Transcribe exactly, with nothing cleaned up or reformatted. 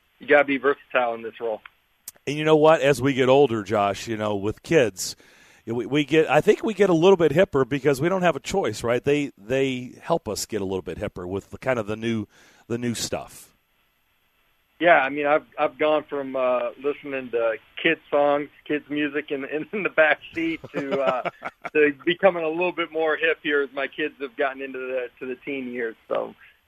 you got to be versatile in this role. And you know what? As we get older, Josh, you know, with kids, we, we get. I think we get a little bit hipper because we don't have a choice, right? They they help us get a little bit hipper with the kind of the new the new stuff. Yeah, I mean, I've I've gone from uh, listening to kids songs, kids music in, in the back seat to uh, to becoming a little bit more hip here as my kids have gotten into the to the teen years. So